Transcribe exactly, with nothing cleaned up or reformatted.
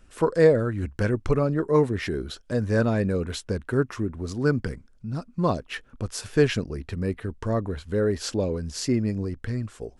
For air, you'd better put on your overshoes, and then I noticed that Gertrude was limping, not much, but sufficiently to make her progress very slow and seemingly painful.